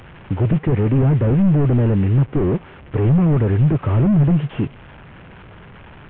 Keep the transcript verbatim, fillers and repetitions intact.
குதிக்க ரெடியா dining board மேல நின்னப்போ பிரேமாவோட ரெண்டு காலும் நடுங்கிச்சு.